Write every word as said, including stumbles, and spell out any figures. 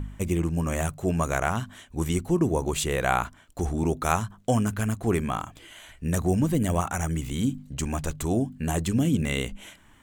agĩrĩru mũno ya kumagara, gũthiĩ kũndũ gwa gũcera, kũhurũka, ona kana kũrĩma. Naguo mũthenya wa Aramithi, Jumatatũ na Jumaine